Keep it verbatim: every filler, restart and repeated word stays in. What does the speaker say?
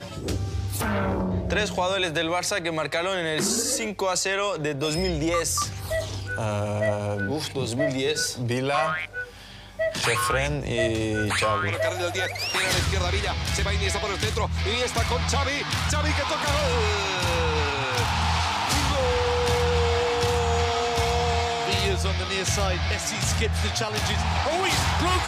Tres jugadores del Barça que marcaron en el cinco a cero de dos mil diez. Uh, Uf, dos mil diez. Vila, Jeffren y Xavi. Bueno, carril del diez, tiene a la izquierda Villa, se va Iniesta por el centro, Iniesta con Xavi, Xavi que toca gol. Gol! He is on the near side, Messi skips the challenges. Oh, he's broke.